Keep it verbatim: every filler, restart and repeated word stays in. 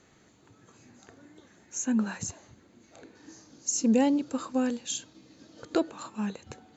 согласен себя не похвалишь кто похвалит